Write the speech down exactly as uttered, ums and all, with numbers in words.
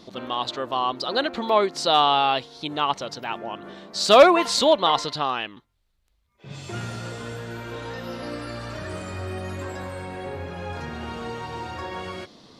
Elven Master of Arms. I'm going to promote uh, Hinata to that one. So it's Swordmaster time!